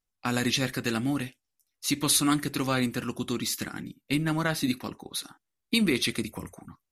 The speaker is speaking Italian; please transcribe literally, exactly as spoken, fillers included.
Alla ricerca dell'amore si possono anche trovare interlocutori strani e innamorarsi di qualcosa, invece che di qualcuno.